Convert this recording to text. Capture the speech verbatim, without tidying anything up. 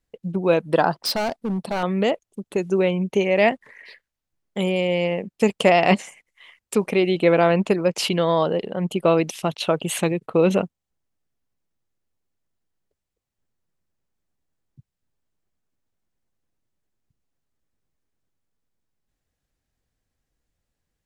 due braccia, entrambe, tutte e due intere. E perché tu credi che veramente il vaccino anti-Covid faccia chissà che cosa?